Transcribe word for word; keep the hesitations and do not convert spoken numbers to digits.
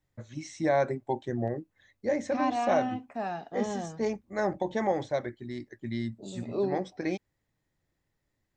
viciada em Pokémon. E aí você não sabe. Caraca! Esses Ah, tempos. Não, Pokémon, sabe? Aquele, aquele de, de o, monstrinho.